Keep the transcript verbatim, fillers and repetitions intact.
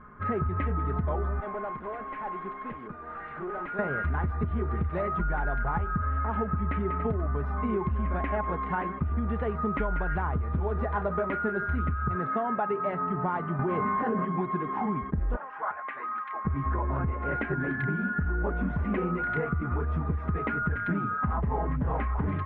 Take it serious, folks. And when I'm done, how do you feel? Good, I'm glad. Nice to hear it. Glad you got a bite. I hope you get full, but still keep an appetite. You just ate some jambalaya, Georgia, Alabama, Tennessee. And if somebody asks you why you went, tell them you went to the creek. Don't try to play me for weak or underestimate me. What you see ain't exactly what you expect it to be. I'm on no creek.